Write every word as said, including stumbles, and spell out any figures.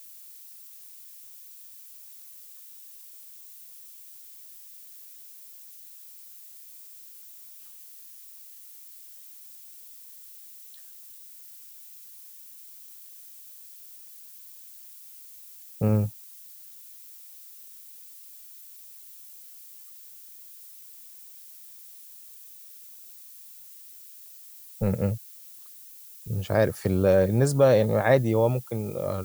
إمم. إمم، إمم. مش عارف ال النسبة يعني عادي هو ممكن